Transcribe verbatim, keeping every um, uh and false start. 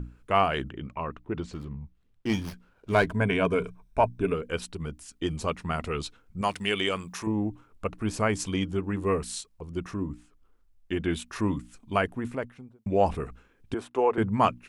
guide in art criticism is, like many other popular estimates in such matters, not merely untrue, but precisely the reverse of the truth. It is truth, like reflections in water, distorted much